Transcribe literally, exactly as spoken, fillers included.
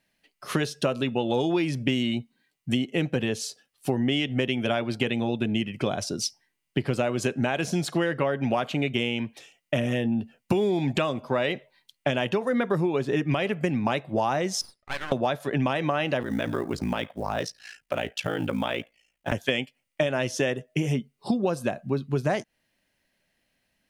Chris Dudley will always be the impetus for me admitting that I was getting old and needed glasses, because I was at Madison Square Garden watching a game and boom, dunk, right? And I don't remember who it was. It might have been Mike Wise. I don't know why. For in my mind, I remember it was Mike Wise, but I turned to Mike, I think, and I said, "Hey, who was that? Was was that?"